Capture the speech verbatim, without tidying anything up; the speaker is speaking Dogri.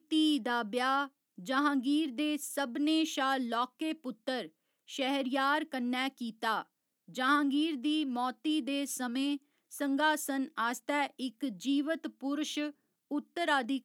धीऽ दा ब्याह् जहाँगीर दे सभनें शा लौह्के पुत्तर शहरयार कन्नै कीता, जहाँगीर दी मौती दे समें संघासन आस्तै इक जीवत पुरश उत्तराधिकारी